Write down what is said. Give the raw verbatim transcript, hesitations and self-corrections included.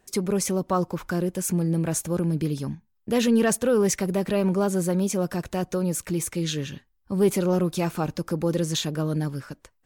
Бросила палку в корыто с мыльным раствором и бельем. Даже не расстроилась, когда краем глаза заметила, как та тонет в склизкой жиже. Вытерла руки о фартук и бодро зашагала на выход.